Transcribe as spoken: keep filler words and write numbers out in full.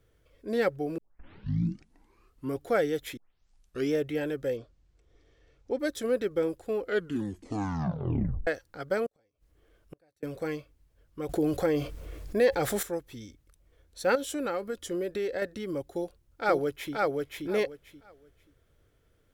ne abom mako a yɛtwi ɔyɛ aduane bɛn wobɛtumi de banku adi nkwan abɛnkwan nkatenkwan makonkwan ne afoforo pii saa nso na wobɛtumi de adi mako a watwi a watwi ne